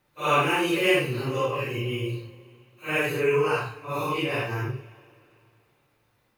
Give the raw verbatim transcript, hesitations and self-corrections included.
ก่อนหน้านี้ก็ยังถึงทำตัวปกติดีใครจะไปรู้ล่ะว่าเขาคิดแบบนั้น